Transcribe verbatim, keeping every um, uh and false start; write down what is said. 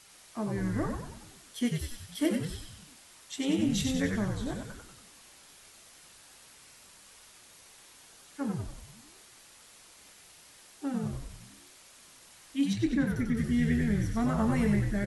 alıyorum. Kek, kek şeyin içinde kalacak. Tamam. Ha. İçli köfte gibi diyebilir miyiz? Bana ana yemekler